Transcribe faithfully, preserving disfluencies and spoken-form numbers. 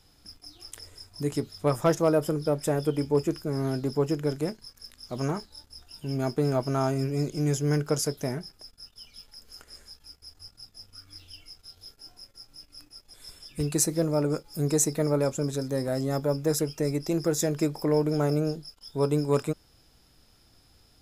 देखिए फर्स्ट वाले ऑप्शन पे आप चाहें तो डिपॉजिट डिपॉजिट करके अपना यहाँ पे अपना इन्वेस्टमेंट कर सकते हैं। इनके सेकंड वाले इनके सेकंड वाले ऑप्शन पे चलते हैं गाइस। यहाँ पे आप देख सकते हैं कि तीन परसेंट की क्लाउड माइनिंग वर्किंग वर्किंग